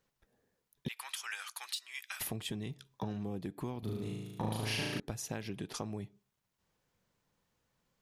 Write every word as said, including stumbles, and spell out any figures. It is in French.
Les contrôleurs continuent à fonctionner en mode coordonné entre chaque passage de tramway.